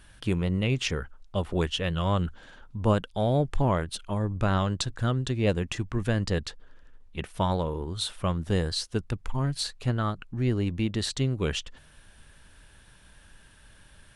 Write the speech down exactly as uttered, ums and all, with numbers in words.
human nature, of which anon, but all parts are bound to come together to prevent it. It follows from this that the parts cannot really be distinguished.